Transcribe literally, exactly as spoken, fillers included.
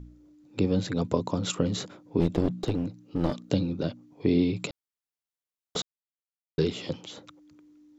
Given Singapore constraints, we do think, not think that we can solve relations.